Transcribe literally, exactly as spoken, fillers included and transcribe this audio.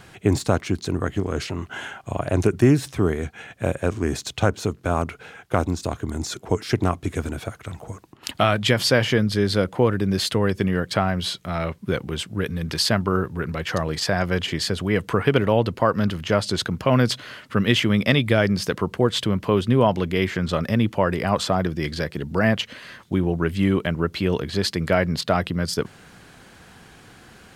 in statutes and regulation, uh, and that these three, a- at least, types of bad guidance documents, quote, should not be given effect, unquote. Uh, Jeff Sessions is uh, quoted in this story at the New York Times uh, that was written in December, written by Charlie Savage. He says, "We have prohibited all Department of Justice components from issuing any guidance that purports to impose new obligations on any party outside of the executive branch. We will review and repeal existing guidance documents that